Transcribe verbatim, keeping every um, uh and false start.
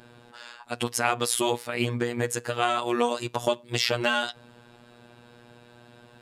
התוצאה בסוף, האם באמת זה קרה או לא, היא פחות משנה.